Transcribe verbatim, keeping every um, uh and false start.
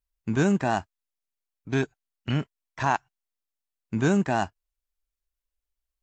文化、ぶ、ん、か、文化。